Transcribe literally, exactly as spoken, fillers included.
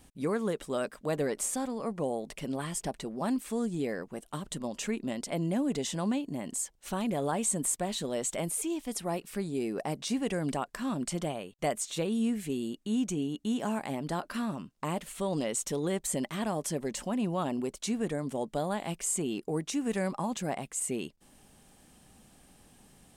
Your lip look, whether it's subtle or bold, can last up to one full year with optimal treatment and no additional maintenance. Find a licensed specialist and see if it's right for you at Juvederm dot com today. That's J U V E D E R M dot com. Add fullness to lips in adults over twenty-one with Juvederm Volbella X C or Juvederm Ultra X C.